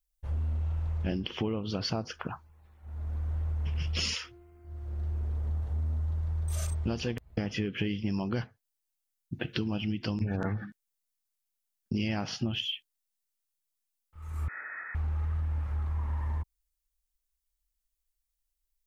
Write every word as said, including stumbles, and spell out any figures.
And full of zasadzka. Dlaczego ja cię wyprzedzić nie mogę? Wytłumacz mi tą nie. niejasność.